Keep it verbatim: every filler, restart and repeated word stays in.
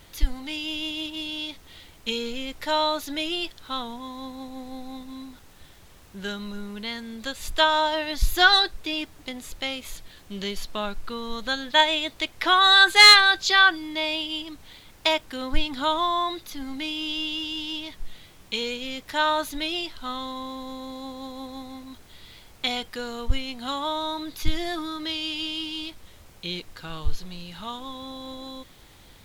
to me, it calls me home. The moon and the stars so deep in space, they sparkle the light that calls out your name, echoing home to me, it calls me home. Echoing home to me, it calls me home.